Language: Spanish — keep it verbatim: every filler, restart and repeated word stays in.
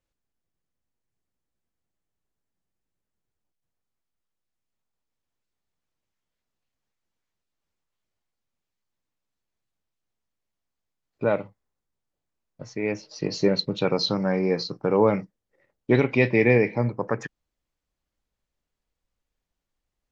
Claro, así es, sí, sí, tienes mucha razón ahí eso, pero bueno, yo creo que ya te iré dejando, papá.